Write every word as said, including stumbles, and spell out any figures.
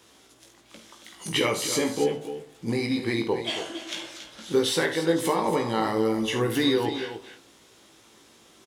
Just simple, needy people. The second and following islands reveal